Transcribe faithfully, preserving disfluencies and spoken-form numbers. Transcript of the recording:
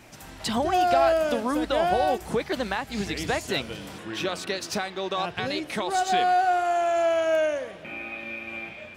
Tony got through the hole quicker than Matthew was expecting. Just gets tangled on, and it costs him.